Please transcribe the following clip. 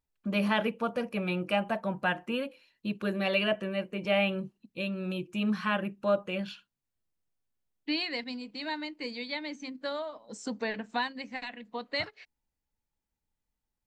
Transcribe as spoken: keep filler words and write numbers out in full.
de Harry Potter que me encanta compartir y pues me alegra tenerte ya en, en mi team Harry Potter. Sí, definitivamente. Yo ya me siento súper fan de Harry Potter.